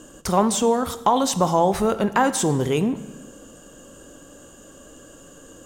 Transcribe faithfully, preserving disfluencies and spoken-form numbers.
Transzorg alles behalve een uitzondering